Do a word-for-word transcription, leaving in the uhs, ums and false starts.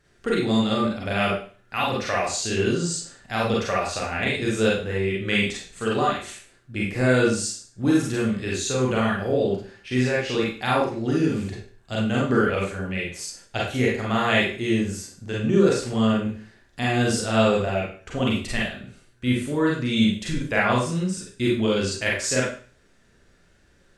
pretty well known about albatrosses, albatrossi, is that they mate for life. Because Wisdom is so darn old, she's actually outlived a number of her mates. Akia Kamai is the newest one as of about twenty ten. Before the two thousands, it was accept